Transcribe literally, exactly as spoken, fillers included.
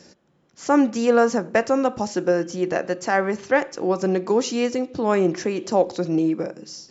Some dealers have bet on the possibility that the tariff threat was a negotiating ploy in trade talks with neighbours.